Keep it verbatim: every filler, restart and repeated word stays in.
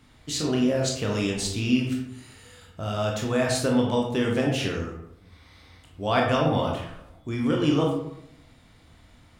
Recently asked Kelly and Steve uh, to ask them about their venture. Why Belmont? We really love